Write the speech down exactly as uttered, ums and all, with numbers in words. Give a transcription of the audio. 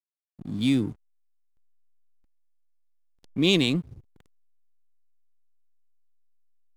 you. Meaning,